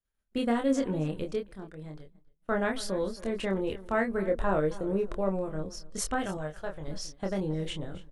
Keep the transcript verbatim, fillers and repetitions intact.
Be that as it may, it did comprehend it. For in our souls there germinate far greater powers than we poor mortals, despite all our cleverness, have any notion of.